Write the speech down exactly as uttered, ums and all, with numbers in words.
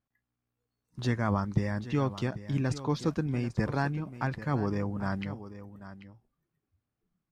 Llegaban de Antioquía y las costas del Mediterráneo al cabo de un año.